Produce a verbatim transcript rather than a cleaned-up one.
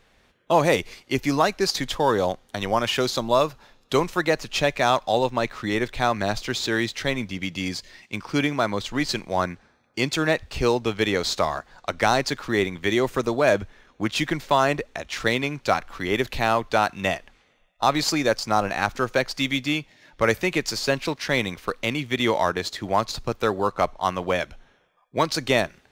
Oh hey, if you like this tutorial and you want to show some love, don't forget to check out all of my Creative Cow Master Series training D V Ds, including my most recent one, Internet Killed the Video Star, a guide to creating video for the web, which you can find at training dot creative cow dot net. Obviously that's not an After Effects D V D, but I think it's essential training for any video artist who wants to put their work up on the web. Once again,